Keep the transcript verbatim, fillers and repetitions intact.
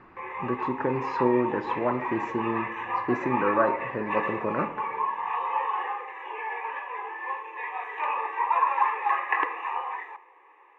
the chicken, so there's one facing facing the right hand bottom corner.